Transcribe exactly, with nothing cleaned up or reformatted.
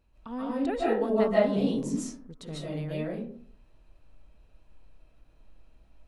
I don't know what that means, returned Mary.